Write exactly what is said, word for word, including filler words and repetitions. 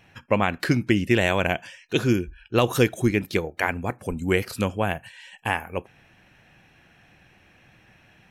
ประมาณครึ่งปีที่แล้วนะฮะก็คือเราเคยคุยกันเกี่ยวกับการวัดผล ยู เอ็กซ์ เนาะว่าอ่าเรา